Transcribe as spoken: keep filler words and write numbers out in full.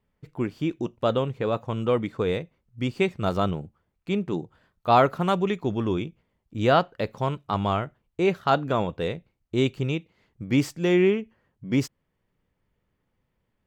কৃষি উৎপাদন সেৱা খণ্ডৰ বিষয়ে বিশেষ নাজানো কিন্তু কাৰখানা বুলি ক'বলৈ ইয়াত এখন আমাৰ এই সাতগাঁৱতে এইখিনিত বিছলেৰিৰ বিছ